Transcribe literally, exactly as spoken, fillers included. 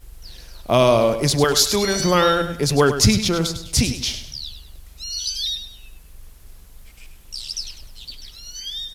Uh, it's where students learn. It's where teachers teach.